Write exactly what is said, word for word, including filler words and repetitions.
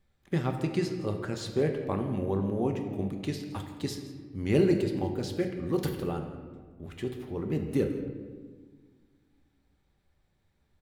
مےٚ ہفتہٕ کس ٲخرس پیٹھ پنن مول موج كُمبہٕ كِس اكھ أکس میلنہٕ کس موقعس پیٹھ لطف تُلان وُچھِتھ پھوٚل مےٚ دل۔